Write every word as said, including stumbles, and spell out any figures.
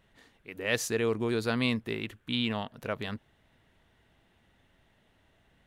ed essere orgogliosamente irpino trapiantato